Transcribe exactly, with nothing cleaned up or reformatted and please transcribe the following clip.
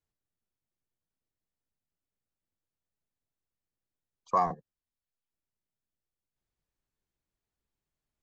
صعب.